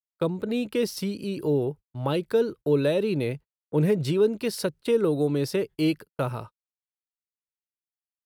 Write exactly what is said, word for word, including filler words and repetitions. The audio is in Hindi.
कंपनी के सीईओ माइकल ओ'लैरी ने उन्हें जीवन के सच्चे लोगों में से एक कहा।